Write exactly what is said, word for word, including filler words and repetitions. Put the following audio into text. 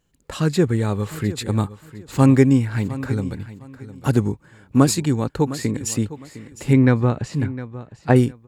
ꯊꯥꯖꯕ ꯌꯥꯕ ꯐ꯭ꯔꯤꯖ ꯑꯃ ꯐꯪꯒꯅꯤ ꯍꯥꯏꯅ ꯈꯜꯂꯝꯕꯅꯤ, ꯑꯗꯨꯕꯨ ꯃꯁꯤꯒꯤ ꯋꯥꯊꯣꯛꯁꯤꯡ ꯑꯁꯤ ꯊꯦꯡꯅꯕ ꯑꯁꯤꯅ ꯑꯩ